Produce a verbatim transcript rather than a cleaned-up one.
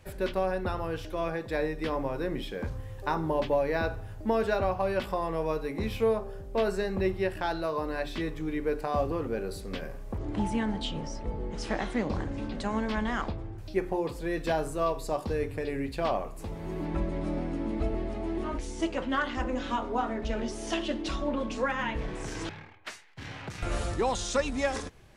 افتتاح نمایشگاه جدیدی آماده میشه، اما باید ماجراهای خانوادگیش رو با زندگی خلاقانه‌اش یه جوری به تعادل برسونه. Easy on the cheese. It's for everyone. You don't want to run out. یه پورتری جذاب ساخته کلی ریچارد. I'm sick of not having hot water, Joe. It's such a total drag. Your savior